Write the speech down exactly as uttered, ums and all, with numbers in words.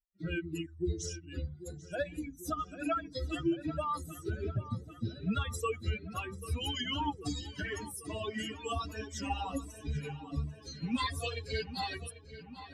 Nämlich Huschling, hey, Zahrreif, was? Nein, so good, nein, so you, hey, so you are the chance. Nein, so good, nein.